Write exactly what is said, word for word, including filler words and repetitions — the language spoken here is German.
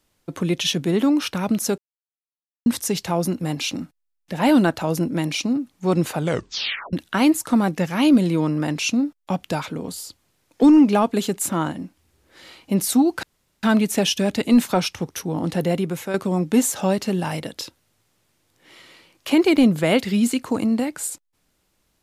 Für politische Bildung starben ca. fünfzigtausend Menschen. dreihunderttausend Menschen wurden verletzt und eins Komma drei Millionen Menschen obdachlos. Unglaubliche Zahlen. Hinzu kam die zerstörte Infrastruktur, unter der die Bevölkerung bis heute leidet. Kennt ihr den Weltrisikoindex?